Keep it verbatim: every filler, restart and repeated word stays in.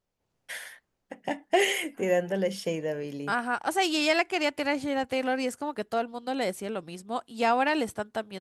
Tirándole shade a Billy. Ajá, o sea, y ella la quería tirar a Sheila Taylor y es como que todo el mundo le decía lo mismo y ahora le están también